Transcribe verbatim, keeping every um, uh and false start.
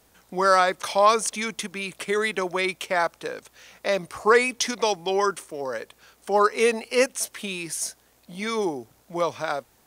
where I've caused you to be carried away captive, and pray to the Lord for it, for in its peace you will have